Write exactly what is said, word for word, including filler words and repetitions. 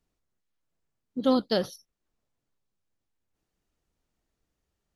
Rohtas.